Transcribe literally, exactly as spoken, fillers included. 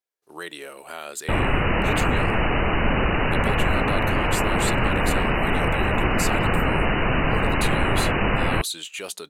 Radio has a Patreon at patreon.com slash cinematic sound radio. There you can sign up for one of the tiers. The lowest is just a